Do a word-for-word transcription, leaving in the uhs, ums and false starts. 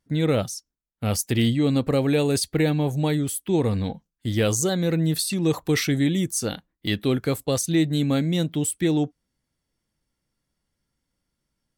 сотни раз. Острие направлялось прямо в мою сторону. Я замер, не в силах пошевелиться, и только в последний момент успел упасть.